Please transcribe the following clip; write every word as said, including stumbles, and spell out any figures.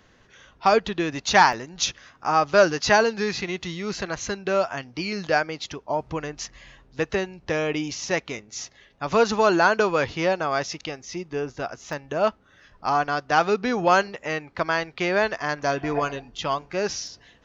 How to do the challenge? Uh, well, the challenge is you need to use an ascender and deal damage to opponents within thirty seconds. Now first of all, land over here. Now as you can see, there's the ascender. Uh, now there will be one in Command Cave and there will be one in Chonkus.